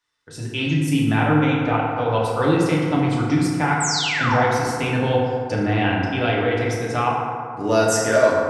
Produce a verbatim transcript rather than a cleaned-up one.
It says agency Mattermate dot co helps early stage companies reduce C A C and drive sustainable demand. Eli, you ready to take us to the top? Let's go.